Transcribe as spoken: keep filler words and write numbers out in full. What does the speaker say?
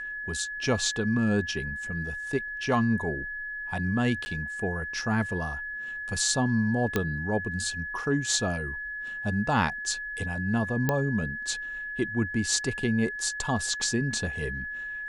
was just emerging from the thick jungle and making for a traveller, for some modern Robinson Crusoe, and that, in another moment, it would be sticking its tusks into him